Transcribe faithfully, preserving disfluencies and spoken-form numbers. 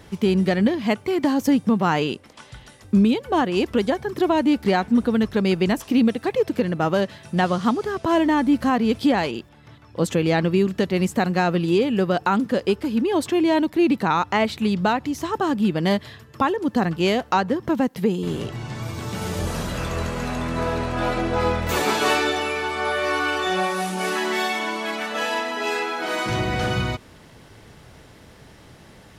තේන් ගණන හැත්තෑ දහස ඉක්මවායි. මියන්මාරයේ ප්‍රජාතන්ත්‍රවාදී ක්‍රියාත්මක වන ක්‍රමය වෙනස් කිරීමට කටයුතු කරන බව නව හමුදා පාලනාධිකාරිය කියයි. ඔස්ට්‍රේලියානු විවෘත ටෙනිස් තරගාවලියේ ලොව අංක එක හිමි ඔස්ට්‍රේලියානු ක්‍රීඩිකා ඇෂ්ලි බාටි සහභාගී වන පළමු තරගය අද පැවැත්වේ.